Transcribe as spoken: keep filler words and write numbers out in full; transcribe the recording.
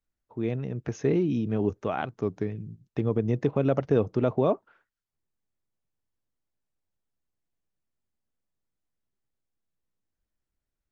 Jugué en, en P C y me gustó harto. Te- tengo pendiente jugar la parte dos. ¿Tú la has jugado?